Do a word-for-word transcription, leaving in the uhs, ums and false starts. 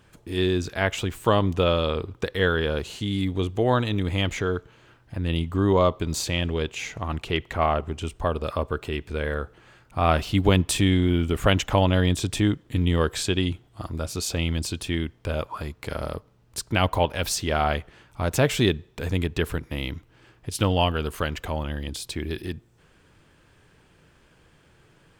is actually from the the area. He was born in New Hampshire, and then he grew up in Sandwich on Cape Cod, which is part of the Upper Cape there. Uh, he went to the French Culinary Institute in New York City. Um, that's the same institute that like uh, it's now called F C I. Uh, it's actually, a, I think, a different name. It's no longer the French Culinary Institute. It, it